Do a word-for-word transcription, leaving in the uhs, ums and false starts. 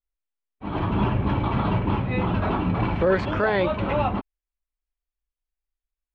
First crank.